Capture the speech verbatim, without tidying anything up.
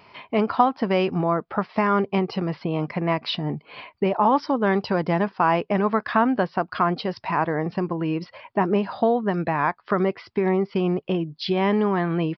and cultivate more profound intimacy and connection. They also learn to identify and overcome the subconscious patterns and beliefs that may hold them back from experiencing a genuinely